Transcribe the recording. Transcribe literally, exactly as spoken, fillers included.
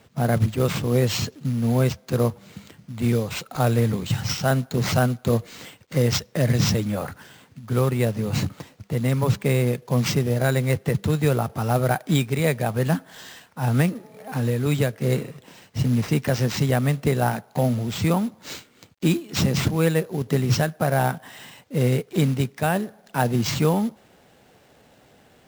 Maravilloso es nuestro Dios. Aleluya. Santo, santo es el Señor. Gloria a Dios. Tenemos que considerar en este estudio la palabra Y, ¿verdad? Amén. Aleluya, que significa sencillamente la conjunción y se suele utilizar para eh, indicar adición